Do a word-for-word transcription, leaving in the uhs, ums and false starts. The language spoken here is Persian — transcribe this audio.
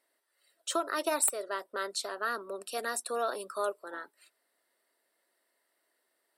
چون اگر ثروتمند شوم ممکن است تو را انکار کنم.